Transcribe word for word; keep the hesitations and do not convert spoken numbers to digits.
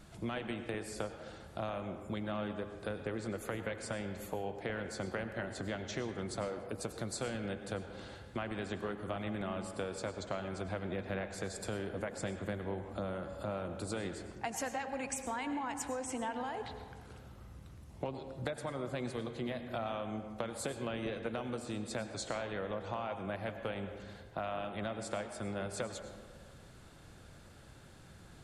Maybe there's, uh, um, we know that uh, there isn't a free vaccine for parents and grandparents of young children, so it's of concern that uh, maybe there's a group of unimmunised uh, South Australians that haven't yet had access to a vaccine-preventable uh, uh, disease. And so that would explain why it's worse in Adelaide? Well, that's one of the things we're looking at, um, but it's certainly uh, the numbers in South Australia are a lot higher than they have been uh, in other states, and uh, South Australia